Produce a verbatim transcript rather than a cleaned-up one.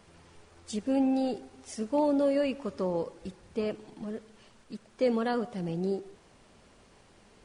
自分に都合のよいことを言ってもら、言ってもらうために